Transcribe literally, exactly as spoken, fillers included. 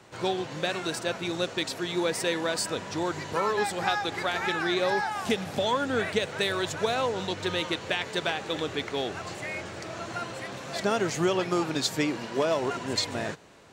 Gold medalist at the Olympics for U S A Wrestling. Jordan Burroughs will have the crack in Rio. Can Varner get there as well and look to make it back-to-back Olympic gold? Snyder's really moving his feet well in this match.